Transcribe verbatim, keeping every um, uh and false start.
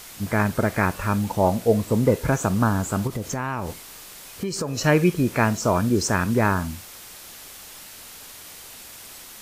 การประกาศธรรมขององค์สมเด็จพระสัมมาสัมพุทธเจ้าที่ทรงใช้วิธีการสอนอยู่สามอย่าง